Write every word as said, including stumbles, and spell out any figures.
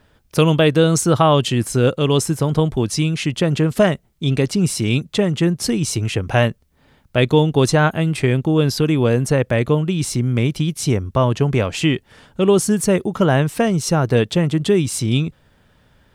总统拜登四号指责俄罗斯总统普京是战争犯，应该进行战争罪行审判。白宫国家安全顾问苏利文在白宫例行媒体简报中表示，俄罗斯在乌克兰犯下的战争罪行